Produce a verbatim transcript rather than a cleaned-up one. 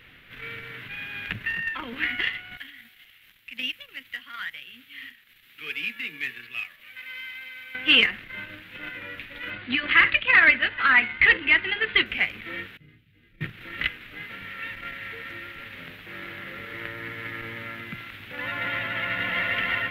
Oh, good evening, Mister Hardy. Good evening, Missus Laurel. Here. You'll have to carry them. I couldn't get them in the suitcase.